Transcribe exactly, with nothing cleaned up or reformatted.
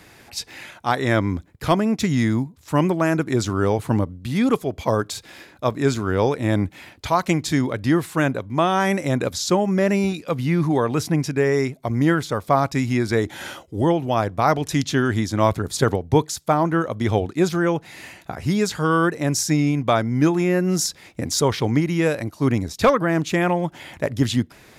I am coming to you from the land of Israel, from a beautiful part of Israel, and talking to a dear friend of mine and of so many of you who are listening today, Amir Tsarfati. He is a worldwide Bible teacher. He's an author of several books, founder of Behold Israel. Uh, he is heard and seen by millions in social media, including his Telegram channel that gives you